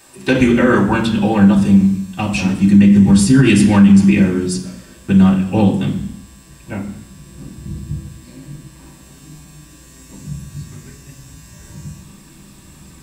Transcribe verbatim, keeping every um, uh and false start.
if W error weren't an all or nothing option, if you could make the more serious warnings be errors, but not all of them. Yeah.